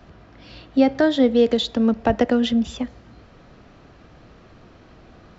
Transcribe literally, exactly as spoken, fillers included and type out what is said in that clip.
я тоже верю что мы подружимся